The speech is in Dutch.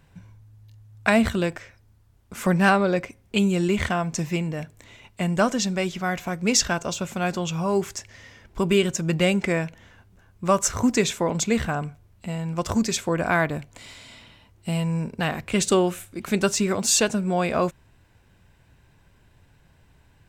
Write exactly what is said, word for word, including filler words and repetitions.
eigenlijk voornamelijk in je lichaam te vinden. En dat is een beetje waar het vaak misgaat als we vanuit ons hoofd proberen te bedenken wat goed is voor ons lichaam en wat goed is voor de aarde. En nou ja, Christel, ik vind dat ze hier ontzettend mooi over